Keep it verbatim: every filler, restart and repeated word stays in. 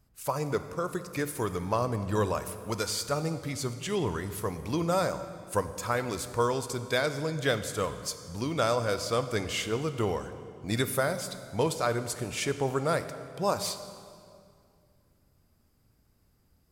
Find the perfect gift for the mom in your life with a stunning piece of jewelry from Blue Nile. From timeless pearls to dazzling gemstones, Blue Nile has something she'll adore. Need it fast? Most items can ship overnight. Plus,